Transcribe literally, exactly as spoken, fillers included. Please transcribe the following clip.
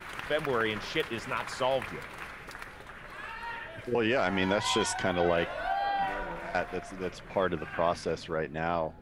February and shit is not solved yet. Well, yeah, I mean, that's just kind of like, that's, that's part of the process right now.